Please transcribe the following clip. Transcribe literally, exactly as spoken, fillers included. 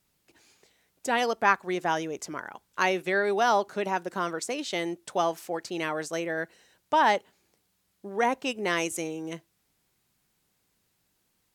dial it back, reevaluate tomorrow. I very well could have the conversation twelve, fourteen hours later, but recognizing